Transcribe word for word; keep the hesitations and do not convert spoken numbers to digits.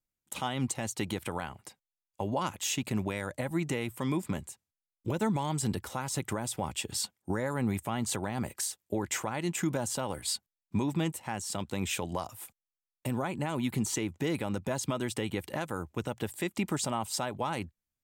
time-tested gift around. A watch she can wear every day for movement. Whether mom's into classic dress watches, rare and refined ceramics, or tried-and-true bestsellers, Movement has something she'll love. And right now, you can save big on the best Mother's Day gift ever with up to fifty percent off site-wide.